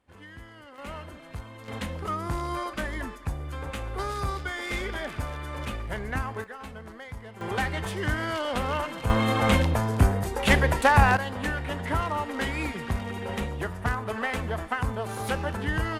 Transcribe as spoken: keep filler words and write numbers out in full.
Ooh, baby. Ooh, baby. And now we're gonna make it like it should. Keep it tight and you can count on me. You found the man, you found the separate you.